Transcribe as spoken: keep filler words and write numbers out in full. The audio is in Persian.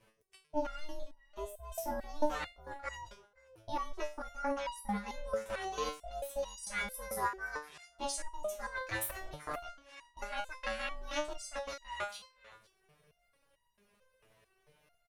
لعنی مثل سوره‌ای در قرآن یا اینکه خدا در سوره‌های مختلف مثل شمس و ضحی به شب طور قسم می‌خوره یا حتی اهمیت شب قدر.